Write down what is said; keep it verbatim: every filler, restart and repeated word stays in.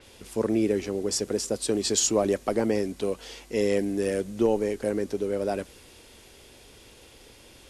fornire diciamo, queste prestazioni sessuali a pagamento, eh, dove chiaramente doveva dare